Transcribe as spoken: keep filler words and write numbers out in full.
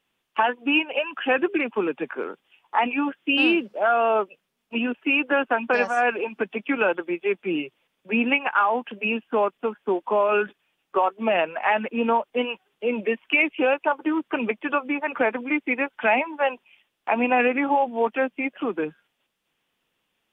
has been incredibly political. And you see, mm. uh, you see the Sangh Parivar yes. in particular, the B J P, wheeling out these sorts of so-called godmen. And, you know, in, in this case here, somebody who's convicted of these incredibly serious crimes. And, I mean, I really hope voters see through this.